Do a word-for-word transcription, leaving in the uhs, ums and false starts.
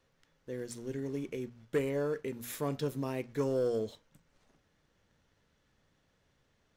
There is literally a bear in front of my goal.